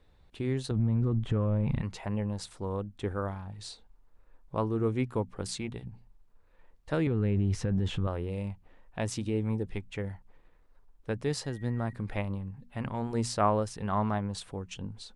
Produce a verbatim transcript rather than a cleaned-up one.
Tears of mingled joy and tenderness flowed to her eyes, while Ludovico proceeded. "Tell your lady," said the Chevalier, as he gave me the picture, "that this has been my companion and only solace in all my misfortunes.